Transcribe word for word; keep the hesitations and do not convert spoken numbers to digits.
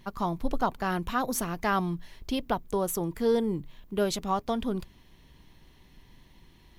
ของผู้ประกอบการภาคอุตสาหกรรมที่ปรับตัวสูงขึ้นโดยเฉพาะต้นทุน